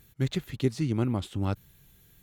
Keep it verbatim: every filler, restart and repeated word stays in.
مےٚ چھےٚ فکر ز یمن مصنوعاتن